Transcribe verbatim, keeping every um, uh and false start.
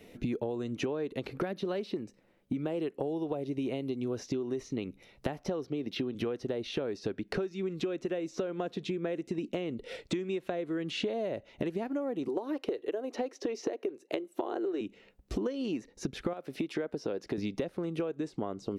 Hope you all enjoyed, and congratulations! You made it all the way to the end and you are still listening. That tells me that you enjoyed today's show. So because you enjoyed today so much that you made it to the end, do me a favor and share. And if you haven't already, like it. It only takes two seconds. And finally, please subscribe for future episodes because you definitely enjoyed this one. So I'm